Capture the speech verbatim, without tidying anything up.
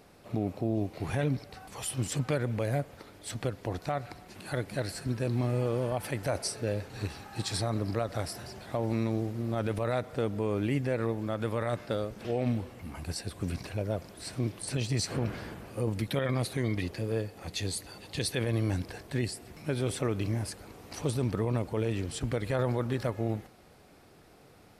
Cu, cu, cu helm. A fost un super băiat, super portar. Chiar, chiar suntem uh, afectați de, de ce s-a întâmplat astăzi. Era un, un adevărat uh, lider, un adevărat uh, om. Nu mai găsesc cuvintele, dar să, să știți că uh, victoria noastră e umbrită de acest, acest eveniment. Trist. Dumnezeu să-l odihnească. Am fost împreună colegi, super, chiar am vorbit acum